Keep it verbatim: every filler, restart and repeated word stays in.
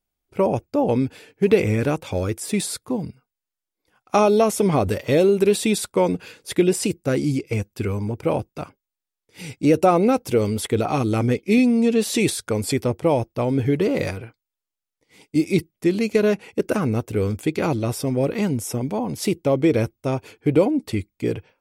Prata om hur det är att ha ett syskon. Alla som hade äldre syskon skulle sitta i ett rum och prata. I ett annat rum skulle alla med yngre syskon sitta och prata om hur det är. I ytterligare ett annat rum fick alla som var ensambarn sitta och berätta hur de tycker